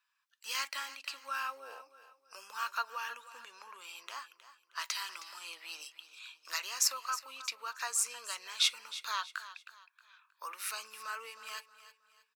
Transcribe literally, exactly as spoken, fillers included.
lyatandikibwawo mu mwaka gwa lukumi mu lwenda ataano mu ebiri nga lyasooka kuyitibwa Kazinga National Park oluvannyuma lw'emyaka